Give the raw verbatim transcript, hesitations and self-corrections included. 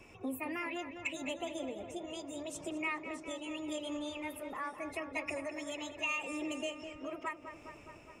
İnsanlar oraya gıybete geliyor. Kim ne giymiş, kim ne yapmış, gelinin gelinliği nasıl, altın çok takıldı mı, yemekler iyi midir, grup